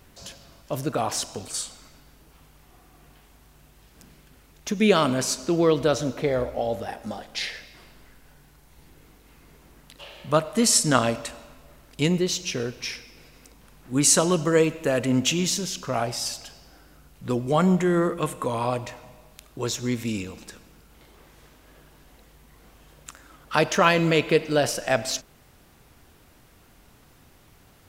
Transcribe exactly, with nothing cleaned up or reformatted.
of the Gospels. To be honest, the world doesn't care all that much. But this night, in this church, we celebrate that in Jesus Christ, the wonder of God was revealed. I try and make it less abstract.